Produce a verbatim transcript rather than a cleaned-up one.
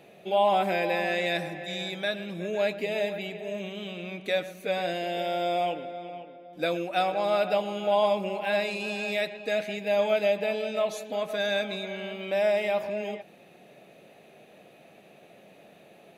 الله لا يهدي من هو كاذب كفار لو أراد الله أن يتخذ ولدا لاصطفى مما يخلق